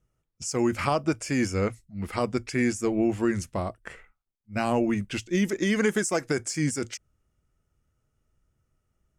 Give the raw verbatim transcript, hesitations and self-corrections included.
So we've had the teaser, and we've had the tease that Wolverine's back. Now we just, even even if it's like the teaser